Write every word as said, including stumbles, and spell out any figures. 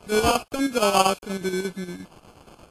Welcome, go out in the evening.